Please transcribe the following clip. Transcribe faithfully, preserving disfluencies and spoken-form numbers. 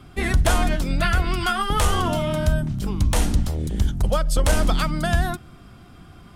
Whatsoever I meant.